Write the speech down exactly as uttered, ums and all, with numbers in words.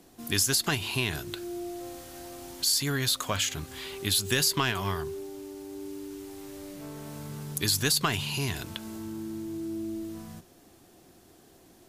Is this my hand? Serious question. Is this my arm? Is this my hand?